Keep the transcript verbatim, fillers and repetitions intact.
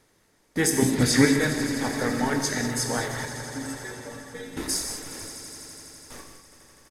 This book was written after Marge and his wife